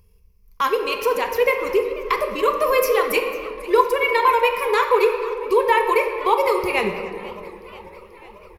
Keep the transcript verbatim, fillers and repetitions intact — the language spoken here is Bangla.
আমি মেট্রো যাত্রীদের প্রতি এত বিরক্ত হয়েছিলাম যে লোকজনের নামার অপেক্ষা না করে দূর দাঁড় করে বগিতে উঠে গেল।